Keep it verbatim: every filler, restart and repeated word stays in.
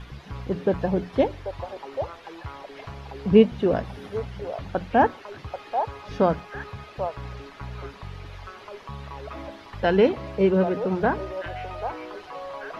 উত্তরটা হচ্ছে ভির্চুয়াস অর্থাৎ সৎ। তাহলে এইভাবে তোমরা